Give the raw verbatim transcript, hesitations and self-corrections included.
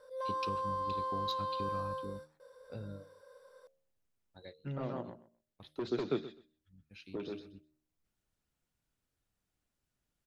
che giorno vedere cosa, a che orario, eh, magari no, no, no. Questo mi piace io.